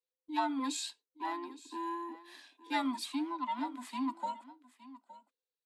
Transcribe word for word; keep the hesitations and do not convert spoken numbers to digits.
yanlış. Yani e, yanlış film olur ama bu filmi korku.